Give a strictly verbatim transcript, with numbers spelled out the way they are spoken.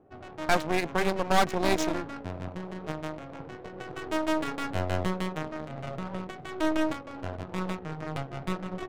as we bring in the modulation.